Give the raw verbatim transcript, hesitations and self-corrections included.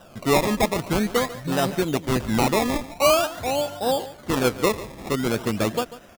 cuarenta por ciento la opción de que es Madonna o, o, o que los dos son del ochenta y cuatro.